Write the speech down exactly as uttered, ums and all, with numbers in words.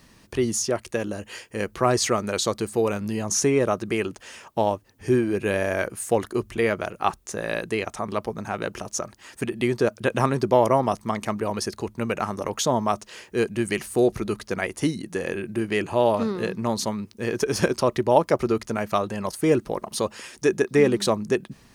prisjakt eller eh, price runner så att du får en nyanserad bild av hur eh, folk upplever att eh, det är att handla på den här webbplatsen. För det, det, är ju inte, det, det handlar inte bara om att man kan bli av med sitt kortnummer, det handlar också om att eh, du vill få produkterna i tid. Du vill ha mm. eh, någon som eh, tar tillbaka produkterna ifall det är något fel på dem. Så det, det, det är liksom... Det,